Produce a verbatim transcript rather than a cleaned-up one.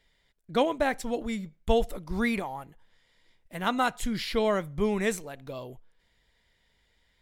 Going back to what we both agreed on, and I'm not too sure if Boone is let go,